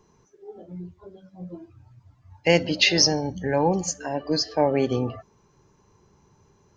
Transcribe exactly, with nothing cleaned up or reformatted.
Bed beaches and lawns are good for reading.